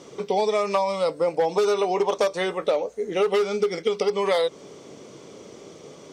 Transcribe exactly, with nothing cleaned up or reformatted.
ತೊಗೊಂಡ್ರೆ ನಾವು ಬಾಂಬೆದೆಲ್ಲ ಓಡಿ ಬರ್ತಾ ಅಂತ ಹೇಳ್ಬಿಟ್ಟು ಹೇಳಬೇಡಿ ಅಂತ ಇದಕ್ಕೆ ತೆಗೆದು ನೋಡಿ